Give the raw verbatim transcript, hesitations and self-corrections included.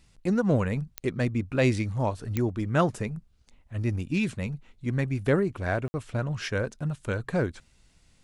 In the morning it may be blazing hot and you will be melting, and in the evening you may be very glad of a flannel shirt and a fur coat.